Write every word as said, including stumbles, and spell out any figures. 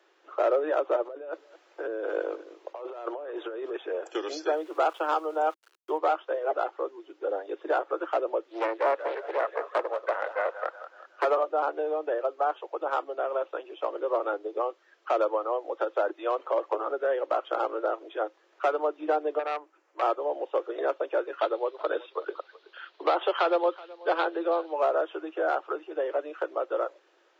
قراری از اول آذر ماه اجرایی بشه. درسته. این زمین تو بخش حمل و نقل دو بخش اینقدر افراد وجود دارن. یه سری افراد خدمات دهنده هستن، یه سری افراد خدمات دهنده هستن. خدمات دهندگان دقیقاً بخش خود حمل و نقل هستن که شامل رانندگان، خلبانان، متصدیان، کارکنان دقیق بخش حمل و نقل میشن. خدمات گیرندگان هم مردم و مسافرین هستن که از این خدمات میخوان استفاده کنن. بخش خدمات دهندگان مقرر شده که افرادی که دقیقاً این خدمت دارن